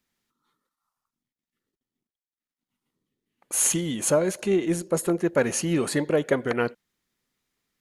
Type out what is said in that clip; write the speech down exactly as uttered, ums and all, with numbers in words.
Sí, sabes que es bastante parecido, siempre hay campeonatos.